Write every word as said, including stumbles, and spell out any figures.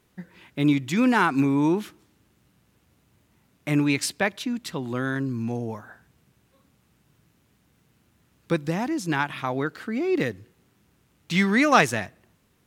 and you do not move, and we expect you to learn more. But that is not how we're created. Do you realize that?